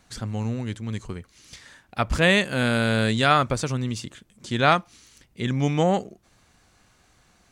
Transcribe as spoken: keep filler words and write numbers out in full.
extrêmement longue et tout le monde est crevé. Après, il euh, y a un passage en hémicycle qui est là, et le moment